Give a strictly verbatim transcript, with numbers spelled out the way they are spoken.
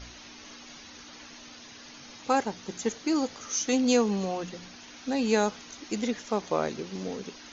пара потерпела крушение в море на яхте и дрейфовали в море.